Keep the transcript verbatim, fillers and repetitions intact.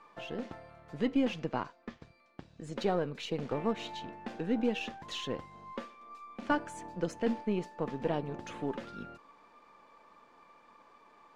wybierz dwa. Z działem księgowości wybierz trzy. Faks dostępny jest po wybraniu czwórki.